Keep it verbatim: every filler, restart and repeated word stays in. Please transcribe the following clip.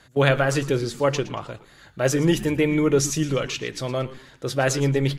Woher weiß ich, dass ich Fortschritt mache? Weiß ich nicht, indem nur das Ziel dort steht, sondern das weiß ich, indem ich